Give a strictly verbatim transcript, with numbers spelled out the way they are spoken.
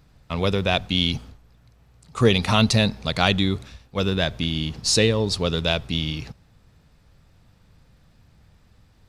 whether that be creating content like I do, whether that be sales, whether that be